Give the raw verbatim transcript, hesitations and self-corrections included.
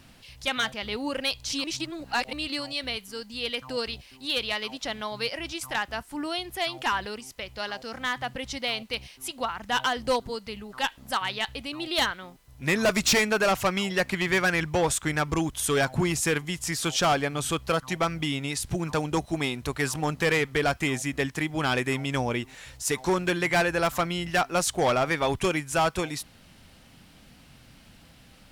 Chiamati alle urne circa milioni e mezzo di elettori. Ieri alle diciannove registrata affluenza in calo rispetto alla tornata precedente. Si guarda al dopo De Luca, Zaia ed Emiliano. Nella vicenda della famiglia che viveva nel bosco in Abruzzo e a cui i servizi sociali hanno sottratto i bambini, spunta un documento che smonterebbe la tesi del Tribunale dei minori. Secondo il legale della famiglia, la scuola aveva autorizzato l'istruzione